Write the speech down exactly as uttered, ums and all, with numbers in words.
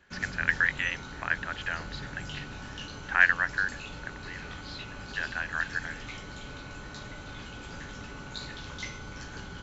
Skins had a great game, five touchdowns, I think tied a record, I believe it was, yeah, tied a record, I think.